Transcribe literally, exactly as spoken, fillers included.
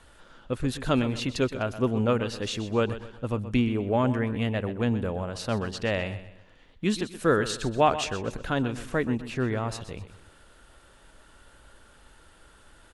of whose coming she took as little notice as she would of a bee wandering in at a window on a summer's day, used at first to watch her with a kind of frightened curiosity.